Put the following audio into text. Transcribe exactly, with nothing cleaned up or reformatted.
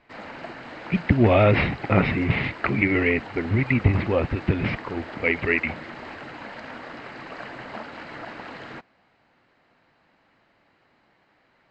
It was as if quivered, but really this was the telescope vibrating.